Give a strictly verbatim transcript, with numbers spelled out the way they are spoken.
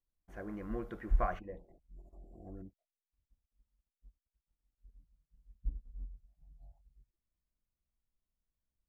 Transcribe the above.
quindi è molto più facile. Mm,